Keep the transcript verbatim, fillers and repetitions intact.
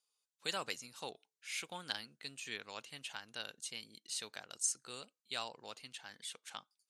回到北京后，施光南根据罗天禅的建议修改了此歌，邀罗天禅首唱。